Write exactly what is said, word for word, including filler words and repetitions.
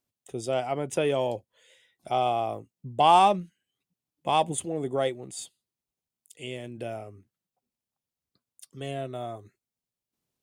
Because I'm going to tell y'all, uh, Bob, Bob was one of the great ones. And, um, man, um,